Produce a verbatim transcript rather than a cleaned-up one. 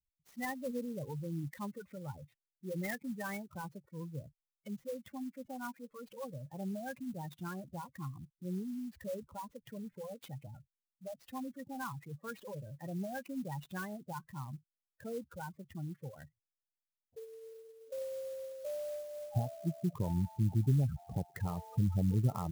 Snag the hoodie that will bring you comfort for life. The American Giant Classic Full Gift. And save twenty percent off your first order at American Giant dot com when you use code classic twenty-four at checkout. That's twenty percent off your first order at American Giant dot com. Code classic twenty-four. Herzlich willkommen zum Gute Nacht Podcast vom Hamburger Abendblatt.